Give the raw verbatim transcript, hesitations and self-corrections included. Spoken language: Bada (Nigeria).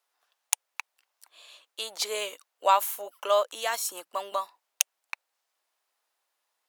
Ije wafu klo iya si kponggbong.